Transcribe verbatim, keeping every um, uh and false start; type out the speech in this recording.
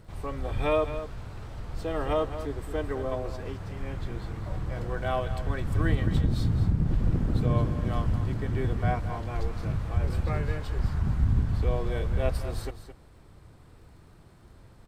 From the hub, center hub to the fender well is eighteen inches, and, and we're now at twenty-three inches. So, you know, you can do the math on that. What's that, five inches? Five inches. So that, that's the